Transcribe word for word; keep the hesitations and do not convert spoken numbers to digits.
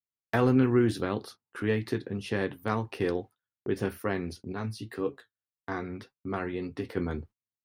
Eleanor Roosevelt created and shared Val-Kill with her friends Nancy Cook and Marion Dickerman.